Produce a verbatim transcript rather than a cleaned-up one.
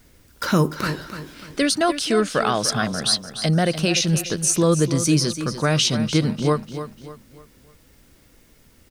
Cope. There's no cure for Alzheimer's, and medications that slow the disease's progression didn't work.